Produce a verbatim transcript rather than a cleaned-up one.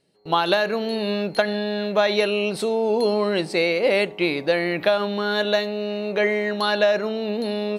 மலரும் தன்வயல் சூழ் சேற்றிதழ் கமலங்கள் மலரும்